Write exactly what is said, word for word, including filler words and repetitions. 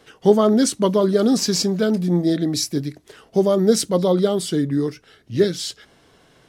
Hovhannes Badalyan'ın sesinden dinleyelim istedik. Hovhannes Badalyan söylüyor. Yes,